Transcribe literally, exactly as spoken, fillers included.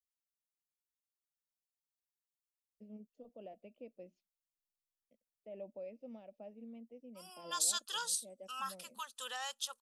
Es un chocolate que pues te lo puedes tomar fácilmente sin empalagarte, no Nosotros, sea ya más como que de, cultura de chocolate,